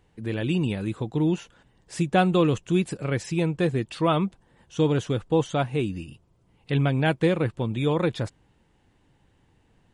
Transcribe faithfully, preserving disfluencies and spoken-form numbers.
de la línea, dijo Cruz, citando los tweets recientes de Trump sobre su esposa Heidi. El magnate respondió rechazando